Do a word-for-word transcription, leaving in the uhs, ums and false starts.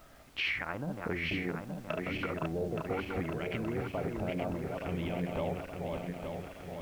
China? Now China? Now a global push to you reckon by the time I'm a young adult.